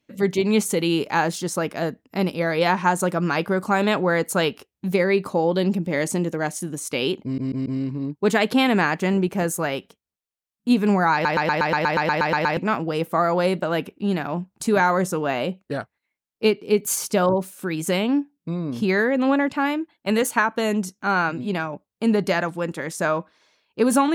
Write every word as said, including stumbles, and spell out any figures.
Virginia City as just like a an area has like a microclimate where it's like very cold in comparison to the rest of the state, mm-hmm. which I can't imagine because like even where I, I, I, I, I, I, not way far away, but like, you know, two hours away. Yeah. It it's still freezing mm. here in the wintertime. And this happened, um, you know, in the dead of winter. So it was only